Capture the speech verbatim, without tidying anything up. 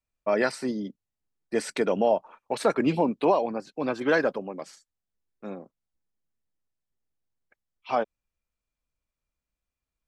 あ安いですけども、おそらく日本とは同じ、同じぐらいだと思います。うん。はい。